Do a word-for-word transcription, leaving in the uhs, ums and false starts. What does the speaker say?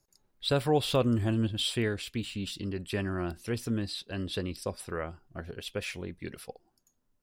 Several southern hemisphere species in the genera "Trithemis" and "Zenithoptera" are especially beautiful.